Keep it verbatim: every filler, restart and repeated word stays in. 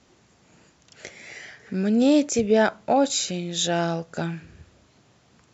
мне тебя очень жалко